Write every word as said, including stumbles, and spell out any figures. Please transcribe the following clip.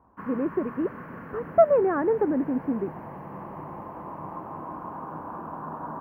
వినేసరికి అట్టలేని ఆనందం అనిపించింది.